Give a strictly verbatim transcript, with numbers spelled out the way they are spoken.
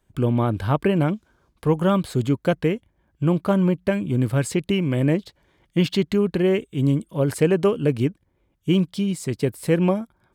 diploma ᱫᱷᱟᱯ ᱨᱮᱱᱟᱜ programme ᱥᱩᱡᱩᱠ ᱠᱟᱛᱮ ᱱᱚᱝᱠᱟᱱ ᱢᱤᱫᱴᱟᱝ ᱤᱭᱩᱱᱤᱵᱷᱟᱨᱥᱤᱴᱤ ᱢᱮᱱᱮᱡᱰ ᱤᱱᱥᱴᱤᱴᱤᱭᱩᱴ ᱨᱮ ᱤᱧᱤᱧ ᱚᱞ ᱥᱮᱞᱮᱫᱚᱜ ᱞᱟᱹᱜᱤᱫ, ᱤᱧ ᱠᱤ ᱥᱮᱪᱮᱫ ᱥᱮᱨᱢᱟ